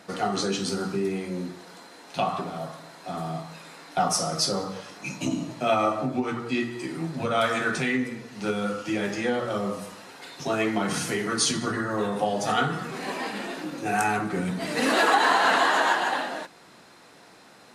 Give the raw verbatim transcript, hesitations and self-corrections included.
the conversations that are being talked about uh, outside. So uh, would, it, would I entertain the, the idea of playing my favorite superhero of all time? Nah, I'm good.